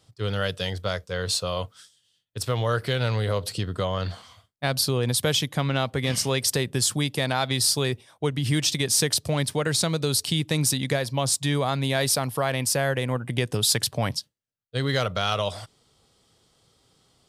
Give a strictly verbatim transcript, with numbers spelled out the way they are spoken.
doing the right things back there. So it's been working, and we hope to keep it going. Absolutely. And especially coming up against Lake State this weekend, obviously would be huge to get six points. What are some of those key things that you guys must do on the ice on Friday and Saturday in order to get those six points? I think we got to battle.